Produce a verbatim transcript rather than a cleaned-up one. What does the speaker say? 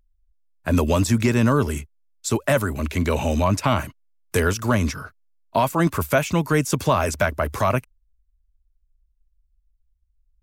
And the ones who get in early so everyone can go home on time. There's Grainger, offering professional-grade supplies backed by product